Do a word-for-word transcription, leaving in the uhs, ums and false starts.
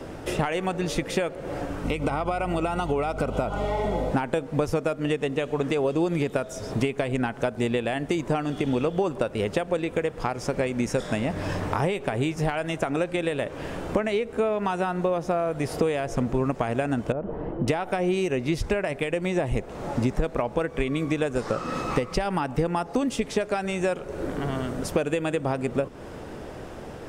शाळेमधील शिक्षक एक दहा बारा मुलांना गोळा करतात, नाटक बसवतात, म्हणजे त्यांच्याकडून ते वदवून घेतात जे काही नाटकात लिहिलेलं आहे आणि ते इथं आणून ती मुलं बोलतात. ह्याच्या पलीकडे फारसं काही दिसत नाही आहे. आहे काही शाळांनी चांगलं केलेलं आहे, पण एक माझा अनुभव असा दिसतो या संपूर्ण पाहिल्यानंतर, ज्या काही रजिस्टर्ड अकॅडमीज आहेत जिथं प्रॉपर ट्रेनिंग दिलं जातं त्याच्या माध्यमातून शिक्षकांनी जर स्पर्धेमध्ये भाग घेतला